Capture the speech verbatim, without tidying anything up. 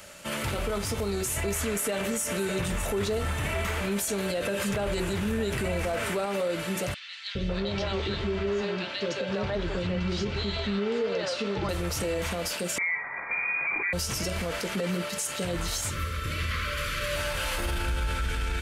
J'ai un peu l'impression qu'on est aussi au service de, du projet, même si on n'y a pas pris part dès le début et qu'on va pouvoir euh, d'une certaine manière éclairer, permettre de réaliser plus mieux sur le droit. Donc c'est, enfin, en tout cas, c'est aussi de se dire qu'on va peut-être mettre nos petites pierres à l'édifice.